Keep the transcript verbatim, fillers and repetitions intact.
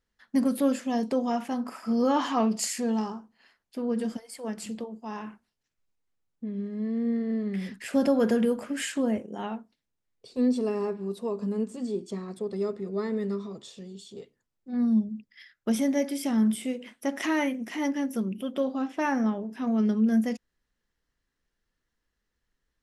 那个做出来的豆花饭可好吃了，所以我就很喜欢吃豆花，嗯，说的我都流口水了。听起来还不错，可能自己家做的要比外面的好吃一些。嗯，我现在就想去再看看一看怎么做豆花饭了，我看我能不能在